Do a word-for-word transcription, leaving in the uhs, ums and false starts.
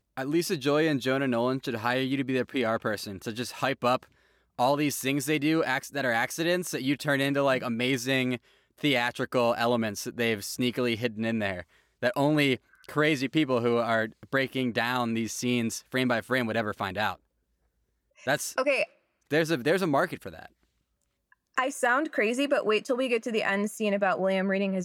Lisa Joy and Jonah Nolan should hire you to be their P R person to just hype up all these things they do that are accidents that you turn into like amazing theatrical elements that they've sneakily hidden in there that only crazy people who are breaking down these scenes frame by frame would ever find out. That's okay. There's a there's a market for that. I sound crazy, but wait till we get to the end scene about William reading his